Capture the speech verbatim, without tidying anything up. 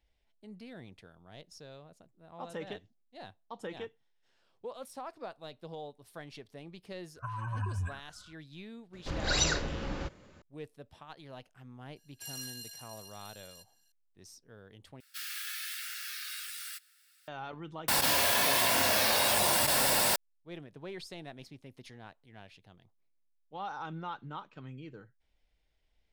endearing term, right? So that's not all I'll that take bad. it. Yeah. I'll take yeah. it. Well, let's talk about like the whole friendship thing, because I think it was last year you reached out to me with the pot. You're like, I might be coming to Colorado this or in twenty. Yeah, I would like to. Wait a minute. The way you're saying that makes me think that you're not you're not actually coming. Well, I'm not not coming either.